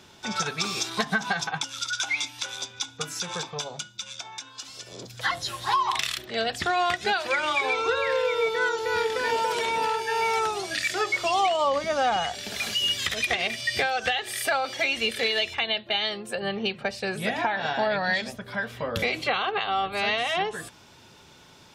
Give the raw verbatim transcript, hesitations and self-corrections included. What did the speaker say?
To the beat. That's super cool. That's wrong. Yeah, that's wrong. Go. That's wrong. Woo! Go, go, go, go, go. It's so cool. Look at that. Okay, go. That's so crazy. So he like kind of bends and then he pushes yeah, the cart forward. Yeah, he pushes the cart forward. Good job, Elvis.